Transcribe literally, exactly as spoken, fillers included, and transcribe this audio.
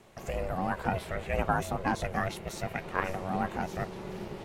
Themed roller coasters. Universal does a very specific kind of roller coaster.